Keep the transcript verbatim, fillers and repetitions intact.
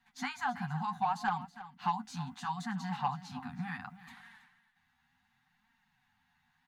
实际上可能会花上好几周甚至好几个月啊。